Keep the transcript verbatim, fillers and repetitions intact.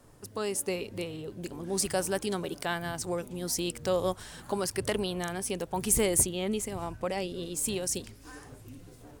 Pues de, de, digamos, músicas latinoamericanas, world music, todo, cómo es que terminan haciendo punk y se deciden y se van por ahí sí o sí.